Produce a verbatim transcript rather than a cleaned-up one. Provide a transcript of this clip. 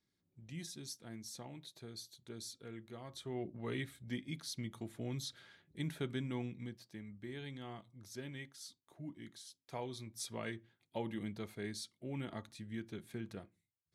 Dies ist ein Soundtest des Elgato Wave D X Mikrofons in Verbindung mit dem Behringer Xenix Q X tausendzwei Audiointerface ohne aktivierte Filter.